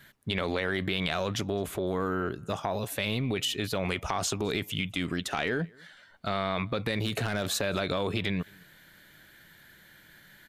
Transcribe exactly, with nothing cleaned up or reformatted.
you know, Larry being eligible for the Hall of Fame, which is only possible if you do retire. Um, but then he kind of said like, oh, he didn't